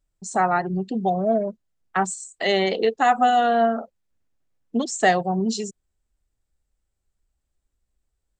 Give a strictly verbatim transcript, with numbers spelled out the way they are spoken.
um salário muito bom. As- é, eu estava no céu, vamos dizer.